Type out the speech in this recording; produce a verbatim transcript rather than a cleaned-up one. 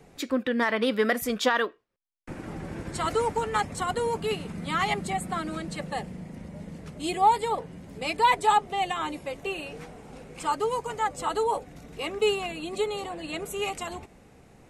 చుకుంటున్నారని విమర్శించారు. చదువుకున్న చదువుకి న్యాయం చేస్తాను అని చెప్పారు. ఈ రోజు మెగా జాబ్ మేళా అని పెట్టి చదువుకున్న చదువు ఎంబీఏ ఇంజనీరింగ్ ఎంసీఏ చదువు